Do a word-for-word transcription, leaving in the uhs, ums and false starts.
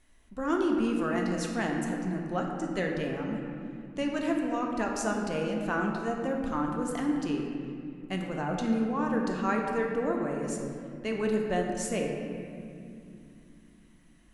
Brownie Beaver and his friends had neglected their dam. They would have walked up some day and found that their pond was empty, and without any water to hide their doorways, they would have been safe.